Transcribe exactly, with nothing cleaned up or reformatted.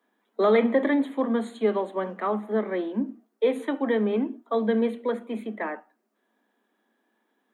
La lenta transformació dels bancals de raïm és segurament el de més plasticitat.